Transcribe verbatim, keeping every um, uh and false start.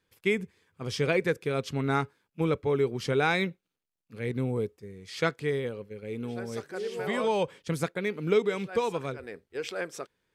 תפקיד, אבל שראית את קריית שמונה מול הפועל ירושלים, ראינו את שקר, וראינו את שבירו, שהם שחקנים, הם לא היו ביום טוב, אבל... יש להם שחקנים.